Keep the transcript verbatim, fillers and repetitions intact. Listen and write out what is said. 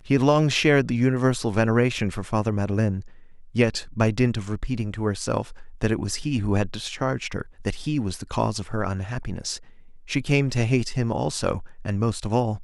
He had long shared the universal veneration for Father Madeleine, yet, by dint of repeating to herself that it was he who had discharged her, that he was the cause of her unhappiness, she came to hate him also, and most of all,